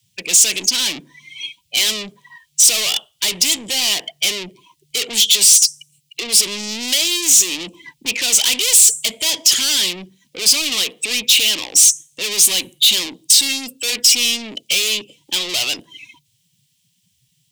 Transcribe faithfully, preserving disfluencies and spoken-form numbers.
like a second time. And so I did that, and it was just, it was amazing, because I guess at that time, there was only like three channels. There was like channel two, thirteen, eight, and eleven.